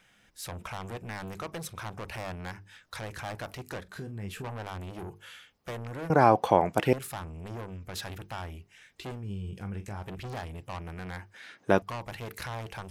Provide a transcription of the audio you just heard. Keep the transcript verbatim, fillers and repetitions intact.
สงครามเวียดนามนี่ก็เป็นสงครามตัวแทนนะคล้ายๆกับที่เกิดขึ้นในช่วงเวลานี้อยู่เป็นเรื่องราวของประเทศฝั่งนิยมประชาธิปไตยที่มีอเมริกาเป็นพี่ใหญ่ในตอนนั้นนะนะแล้วก็ประเทศค่ายทาง